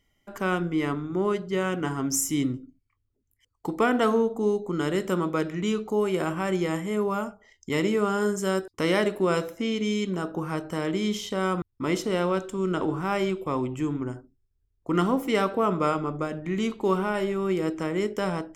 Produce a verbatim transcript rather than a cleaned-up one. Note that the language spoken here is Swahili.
mpaka mia moja na hamsini. Kupanda huku kunaleta mabadiliko ya hali ya hewa yaliyoanza tayari kuathiri na kuhatarisha maisha ya watu na uhai kwa ujumla. Kuna hofu ya kwamba mabadiliko hayo yataleta